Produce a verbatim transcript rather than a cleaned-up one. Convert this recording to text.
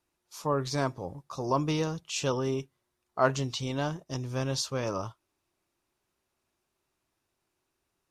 For example, Colombia, Chile, Argentina, and Venezuela.